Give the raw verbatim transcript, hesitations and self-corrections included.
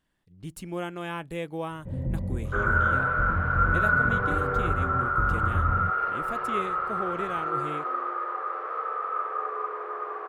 nditimũrano ya ndegwa na kwĩhiũria. Mĩthako mĩingĩ ya kĩrĩu gũkũ Kenya nĩ ĩbatiĩ kũhũrĩra rũhĩ